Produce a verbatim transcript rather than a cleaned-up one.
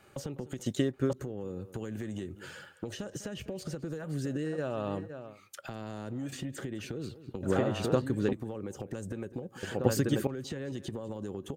personne pour critiquer, peu pour, pour élever le game. Donc ça, ça, je pense que ça peut d'ailleurs vous aider à, à mieux filtrer les choses. Donc voilà, j'espère que vous allez pouvoir le mettre en place dès maintenant. Pour ceux qui font le challenge et qui vont avoir des retours,